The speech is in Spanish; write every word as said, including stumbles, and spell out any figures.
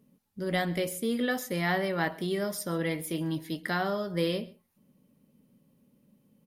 Durante siglos se ha debatido sobre el significado de